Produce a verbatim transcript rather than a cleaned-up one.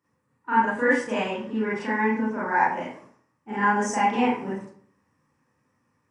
On the first day he returned with a rabbit, and on the second with